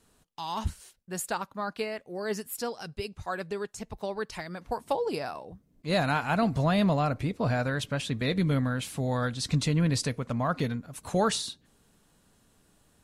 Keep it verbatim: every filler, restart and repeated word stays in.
off the stock market, or is it still a big part of their typical retirement portfolio? Yeah, and I, I don't blame a lot of people, Heather, especially baby boomers, for just continuing to stick with the market. And of course,